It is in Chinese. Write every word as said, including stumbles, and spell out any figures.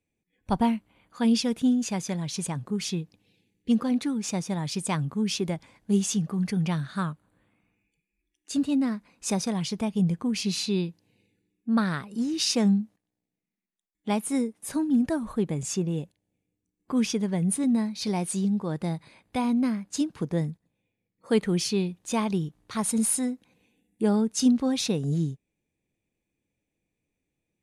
宝贝儿，欢迎收听小雪老师讲故事，并关注小雪老师讲故事的微信公众账号。今天呢，小雪老师带给你的故事是马医生，来自聪明豆绘本系列。故事的文字呢是来自英国的戴安娜·金普顿，绘图是加里·帕森斯，由金波审译。